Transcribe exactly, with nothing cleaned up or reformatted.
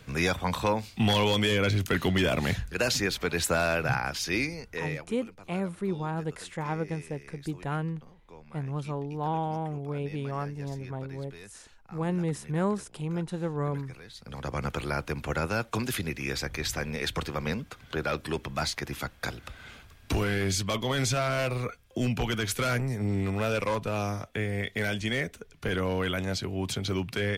Bon dia, Juanjo. Molt bon dia i gràcies per convidar-me. Gràcies per estar així. I did every wild extravagance that could be done and was a long way beyond the end of my wits when Miss Mills came into the room. Enhorabona per la temporada. Com definiries aquest any esportivament per al Club Bàsquet I F A C Calp? Pues va començar un poquet estrany, en una derrota eh, en Alginet, però l'any ha sigut, sense dubte,